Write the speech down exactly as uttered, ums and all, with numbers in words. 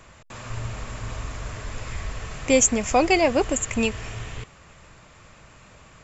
песня фогеля выпускник